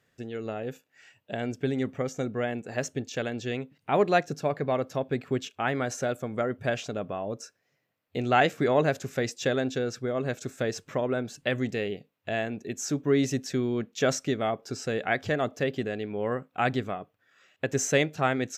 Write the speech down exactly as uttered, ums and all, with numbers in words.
in your life, and building your personal brand has been challenging. I would like to talk about a topic which I myself am very passionate about. In life, we all have to face challenges. We all have to face problems every day. And it's super easy to just give up, to say, I cannot take it anymore. I give up. At the same time, it's